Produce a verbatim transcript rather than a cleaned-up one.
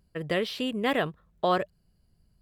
पारदर्शी, नरम और